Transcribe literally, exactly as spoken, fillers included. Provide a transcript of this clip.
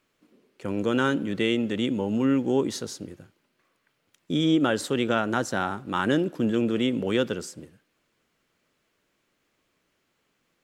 경건한 유대인들이 머물고 있었습니다. 이 말소리가 나자 많은 군중들이 모여들었습니다.